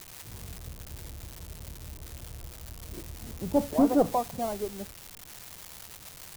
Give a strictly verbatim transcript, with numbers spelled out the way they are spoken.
It's a Why the fuck can't I get in this?